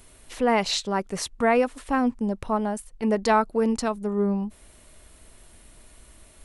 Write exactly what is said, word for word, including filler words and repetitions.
flashed like the spray of a fountain upon us in the dark winter of the room.